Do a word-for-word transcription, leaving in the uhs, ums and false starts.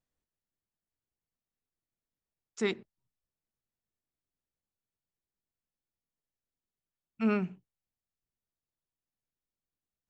Sí. Mm,